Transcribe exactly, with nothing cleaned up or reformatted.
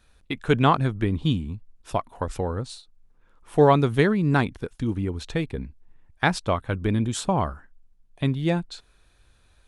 It could not have been he, thought Carthoris, for on the very night that Thuvia was taken, Astok had been in Dusar, and yet...